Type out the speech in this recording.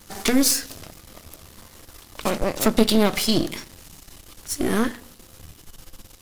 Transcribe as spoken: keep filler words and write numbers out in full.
Factors for picking up heat. See that?